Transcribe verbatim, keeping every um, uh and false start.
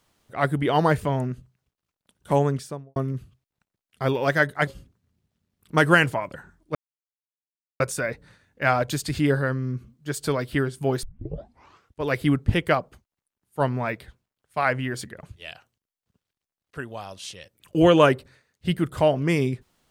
I could be on my phone calling someone. I like I, I my grandfather. Let's say, uh, just to hear him, just to like hear his voice, but like he would pick up from like five years ago. Yeah, pretty wild shit. Or like he could call me